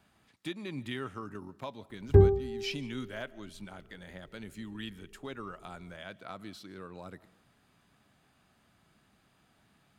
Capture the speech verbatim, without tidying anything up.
Didn't endear her to Republicans, but she knew that was not going to happen. If you read the Twitter on that, obviously there are a lot of